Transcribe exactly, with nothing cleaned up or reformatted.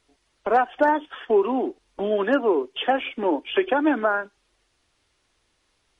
رفته است فرو گونه و چشم و شکم من.